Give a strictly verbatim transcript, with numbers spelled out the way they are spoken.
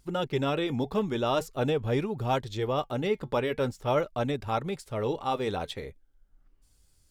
ના કિનારે મુખમ વિલાસ અને ભૈરૂ ઘાટ જેવા અનેક પર્યટન સ્થળ અને ધાર્મિક સ્થળો આવેલા છે.